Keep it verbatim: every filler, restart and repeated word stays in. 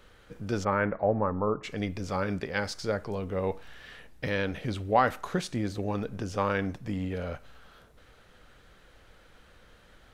designed all my merch, and he designed the Ask Zach logo. And his wife, Christy, is the one that designed the uh,